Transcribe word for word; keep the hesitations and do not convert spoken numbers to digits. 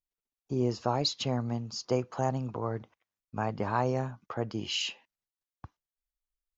He is Vice Chairman, State Planning Board, Madhya Pradesh.